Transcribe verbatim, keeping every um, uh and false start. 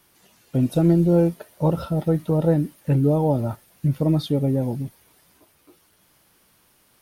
Pentsamenduek hor jarraitu arren, helduagoa da, informazio gehiago du.